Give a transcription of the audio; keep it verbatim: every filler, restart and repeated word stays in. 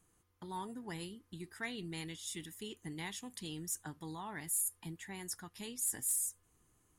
Along the way, Ukraine managed to defeat the national teams of Belarus and Transcaucasus.